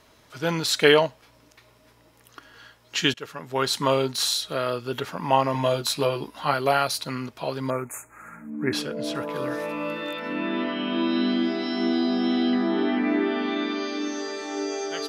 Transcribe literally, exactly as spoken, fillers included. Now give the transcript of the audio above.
Within the scale, choose different voice modes, uh, the different mono modes, low, high, last, and the poly modes, reset and circular. Next,